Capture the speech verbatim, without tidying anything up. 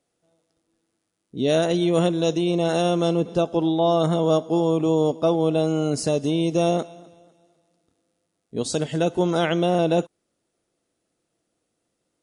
يا أيها الذين آمنوا اتقوا الله وقولوا قولا سديدا يصلح لكم أعمالكم